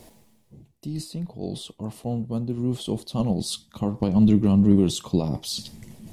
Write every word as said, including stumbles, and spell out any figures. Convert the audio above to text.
These sinkholes are formed when the roofs of tunnels carved by underground rivers collapse.